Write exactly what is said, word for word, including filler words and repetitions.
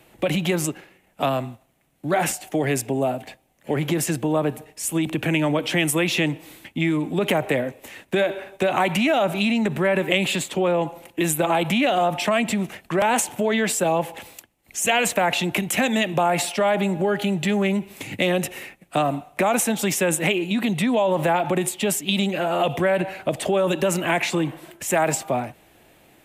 but he gives um, rest for his beloved, or he gives his beloved sleep, depending on what translation you look at there. The, the idea of eating the bread of anxious toil is the idea of trying to grasp for yourself satisfaction, contentment by striving, working, doing. And um, God essentially says, hey, you can do all of that, but it's just eating a, a bread of toil that doesn't actually satisfy.